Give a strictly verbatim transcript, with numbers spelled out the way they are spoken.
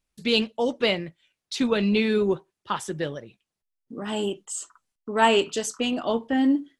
being open to a new possibility. Right. Right. Just being open